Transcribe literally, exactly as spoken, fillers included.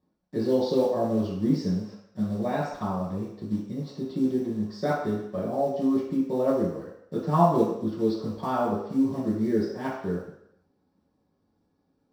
is also our most recent and the last holiday to be instituted and accepted by all Jewish people everywhere. The Talmud, which was compiled a few hundred years after